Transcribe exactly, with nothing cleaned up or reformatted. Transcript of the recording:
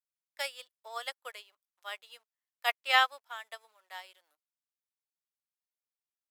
കയ്യിൽ ഓലക്കുടയും വടിയും കട്യാവു ഭാണ്ഡവുമുണ്ടായിരുന്നു.